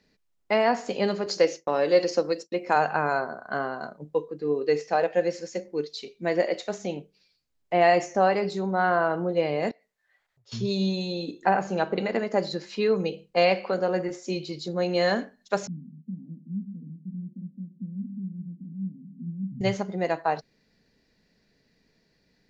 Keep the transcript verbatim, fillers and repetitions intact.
É assim, eu não vou te dar spoiler, eu só vou te explicar a, a- um pouco do- da história para ver se você curte. Mas é, é tipo assim, é a história de uma mulher Uhum. que, assim, a primeira metade do filme é quando ela decide de manhã, tipo assim, nessa primeira parte